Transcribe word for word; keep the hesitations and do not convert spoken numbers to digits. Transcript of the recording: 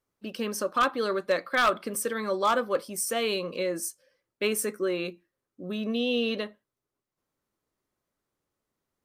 became so popular with that crowd, considering a lot of what he's saying is basically, we need